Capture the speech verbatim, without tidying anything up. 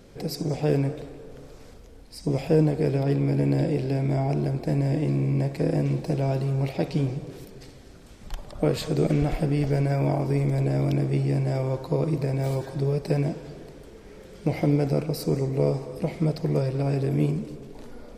سبحانك سبحانك لا علم لنا إلا ما علمتنا إنك أنت العليم الحكيم. وأشهد أن حبيبنا وعظيمنا ونبينا وقائدنا وقدوتنا محمد رسول الله رحمة الله للعالمين